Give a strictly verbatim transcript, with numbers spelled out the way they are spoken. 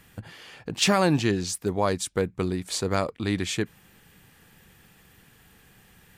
challenges the widespread beliefs about leadership